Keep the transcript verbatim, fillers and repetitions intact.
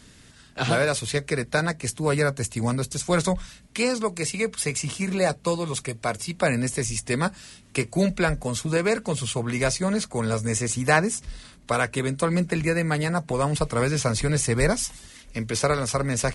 a través de la Sociedad Queretana, que estuvo ayer atestiguando este esfuerzo. ¿Qué es lo que sigue? Pues exigirle a todos los que participan en este sistema que cumplan con su deber, con sus obligaciones, con las necesidades, para que eventualmente el día de mañana podamos, a través de sanciones severas, empezar a lanzar mensajes